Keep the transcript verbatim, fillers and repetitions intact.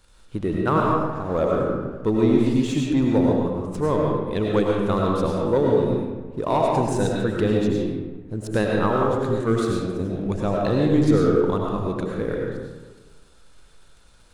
He did not, however, believe he should be long on the throne, and when he found himself lonely, he often sent for Genji, and spent hours conversing with him without any reserve on public affairs.